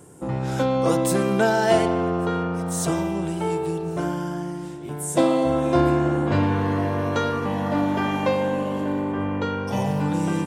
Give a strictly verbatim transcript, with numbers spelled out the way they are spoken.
But tonight it's only good night. It's only